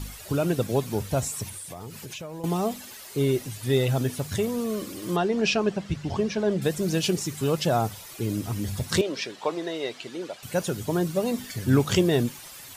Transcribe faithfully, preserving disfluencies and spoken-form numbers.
כולם מדברות באותה שפה, אפשר לומר, והמפתחים מעלים לשם את הפיתוחים שלהם, בעצם זה שהם ספריות שהמפתחים של כל מיני כלים ואפליקציות וכל מיני דברים, לוקחים מהם